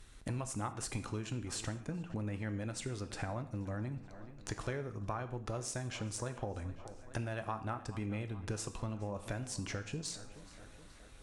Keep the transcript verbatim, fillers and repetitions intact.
And must not this conclusion be strengthened when they hear ministers of talent and learning declare that the Bible does sanction slaveholding, and that it ought not to be made a disciplinable offense in churches?